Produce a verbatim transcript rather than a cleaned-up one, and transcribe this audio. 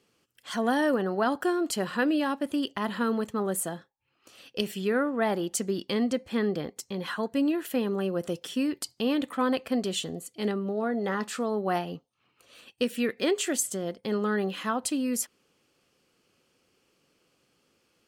Hello and welcome to Homeopathy at Home with Melissa. If you're ready to be independent in helping your family with acute and chronic conditions in a more natural way, if you're interested in learning how to use